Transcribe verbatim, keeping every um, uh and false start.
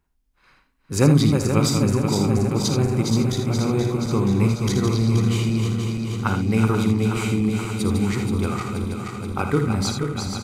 Zemřít vlastní rukou mu po celé ty dny připadalo jako to nejpřirozenější a nejrozumnější, co může udělat. A dodnes, dodnes